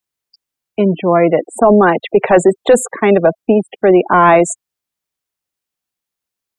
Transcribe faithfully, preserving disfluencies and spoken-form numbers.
enjoyed it so much because it's just kind of a feast for the eyes.